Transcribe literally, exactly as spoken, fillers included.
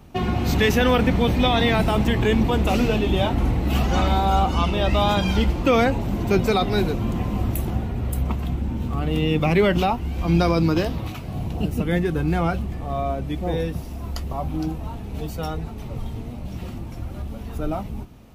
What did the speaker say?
स्टेशनवरती पोहोचलो आणि आता आमची ट्रेन पण चालू झालेली आहे. आम्ही आता निघतोय. चल चल आत नाही आणि भारी वाटला अहमदाबादमध्ये. सगळ्यांचे धन्यवाद. दीपेश, बाबू, निशांत. चला